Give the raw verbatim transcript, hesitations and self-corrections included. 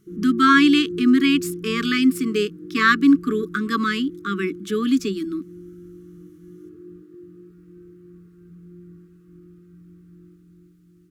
ദുബായിലെ Emirates എയർലൈൻസിന്റെ cabin crew അംഗമായി അവൾ ജോലി ചെയ്യുന്നു.